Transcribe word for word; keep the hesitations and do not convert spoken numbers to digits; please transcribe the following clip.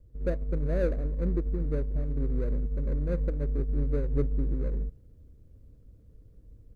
question word, and in between there can be rearrangements, and in most of the cases there would be rearrangements.